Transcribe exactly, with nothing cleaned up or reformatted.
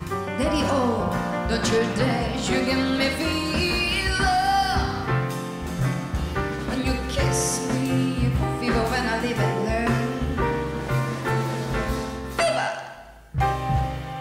Daddy, oh, don't you dare, you give me fever. When you kiss me, fever when I leave it.